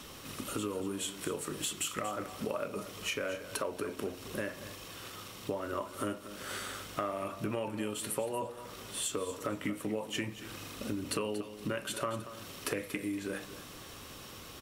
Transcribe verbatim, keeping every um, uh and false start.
As always, feel free to subscribe, whatever, share, tell people, eh, why not, eh? Uh, there are more videos to follow, so thank you for watching, and until next time, take it easy.